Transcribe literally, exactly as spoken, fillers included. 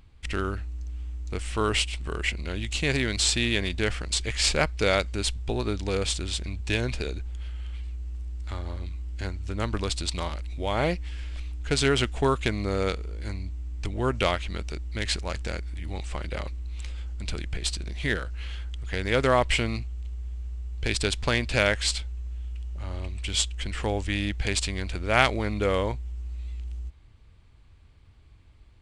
after the first version. Now you can't even see any difference, except that this bulleted list is indented um, and the numbered list is not. Why? Because there's a quirk in the in the Word document that makes it like that. You won't find out until you paste it in here. Okay, and the other option, paste as plain text, um, just control V, pasting into that window.